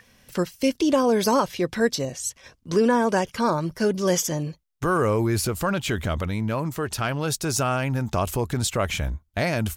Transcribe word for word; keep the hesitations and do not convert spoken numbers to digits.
For fifty dollars off your purchase, Blue Nile dot com, code LISTEN. Burrow is a furniture company known for timeless design and thoughtful construction, and